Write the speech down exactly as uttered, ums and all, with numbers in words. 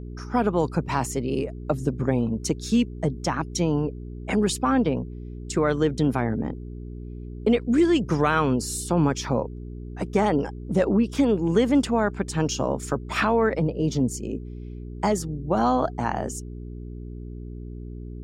incredible capacity of the brain to keep adapting and responding to our lived environment. And it really grounds so much hope. Again, that we can live into our potential for power and agency, as well as